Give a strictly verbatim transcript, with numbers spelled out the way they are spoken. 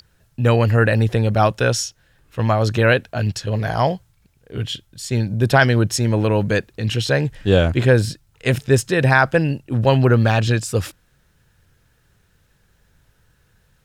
no one heard anything about this from Myles Garrett until now, which seemed the timing would seem a little bit interesting. Yeah. Because if this did happen, one would imagine it's the